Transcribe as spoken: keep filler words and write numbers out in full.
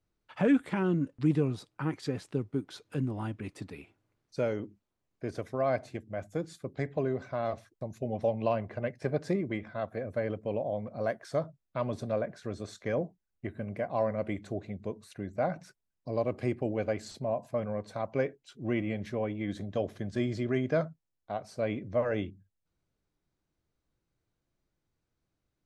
How can readers access their books in the library today? So there's a variety of methods. For people who have some form of online connectivity, we have it available on Alexa. Amazon Alexa is a skill. You can get R N I B Talking Books through that. A lot of people with a smartphone or a tablet really enjoy using Dolphin's Easy Reader. That's a very